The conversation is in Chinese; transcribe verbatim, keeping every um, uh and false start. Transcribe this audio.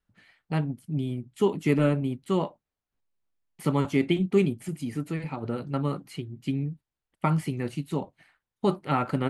那你做觉得你做什么决定对你自己是最好的，那么请尽放心的去做，或啊、可能